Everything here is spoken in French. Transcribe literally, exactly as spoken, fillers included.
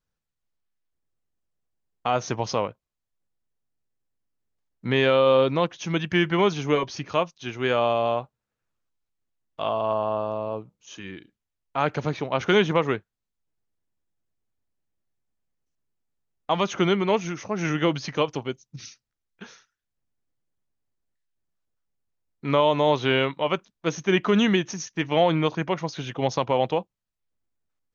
Ah, c'est pour ça, ouais. Mais euh, non, que tu me dis PvP mode, j'ai joué à Psycraft, j'ai joué à... à... c'est... Ah, K-Faction. Ah, je connais, mais j'ai pas joué. Ah, en fait, je connais, mais non, je, je crois que j'ai joué à Psycraft, en fait. Non, non, j'ai... En fait, bah, c'était les connus, mais tu sais, c'était vraiment une autre époque, je pense que j'ai commencé un peu avant toi.